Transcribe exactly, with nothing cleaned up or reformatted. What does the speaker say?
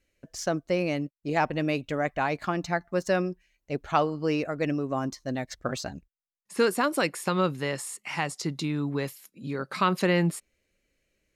something and you happen to make direct eye contact with them, they probably are going to move on to the next person. So it sounds like some of this has to do with your confidence.